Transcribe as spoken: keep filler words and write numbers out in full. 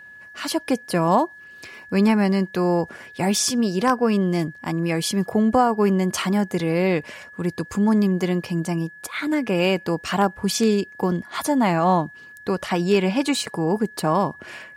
하셨겠죠? 왜냐면은 또 열심히 일하고 있는 아니면 열심히 공부하고 있는 자녀들을 우리 또 부모님들은 굉장히 짠하게 또 바라보시곤 하잖아요. 또 다 이해를 해주시고, 그쵸?